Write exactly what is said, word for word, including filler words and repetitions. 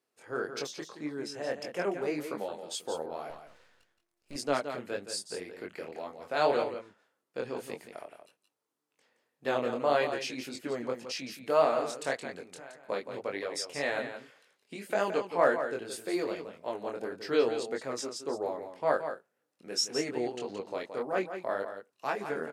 her, just to clear his head, to get away from all this for a while. He's not convinced they could get along without him, but he'll think about it. Down in the mine, the chief is doing what the chief does, teching the tech like nobody else can. He found a part that is failing on one of their drills because it's the wrong part, mislabeled to look like the right part, either